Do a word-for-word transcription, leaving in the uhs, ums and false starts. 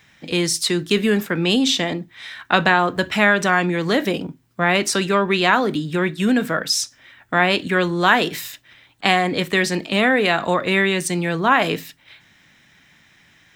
is to give you information about the paradigm you're living, right? So your reality, your universe, right? Your life. And if there's an area or areas in your life